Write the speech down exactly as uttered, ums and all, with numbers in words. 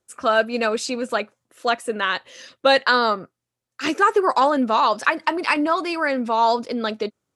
Club, you know, she was like flexing that. But um, I thought they were all involved. I I mean, I know they were involved in like the